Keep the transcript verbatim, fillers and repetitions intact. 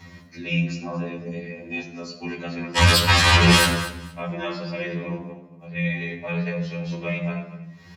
links, ¿no? de, de, de estas publicaciones. Al final se ha salido, así parece súper interesante.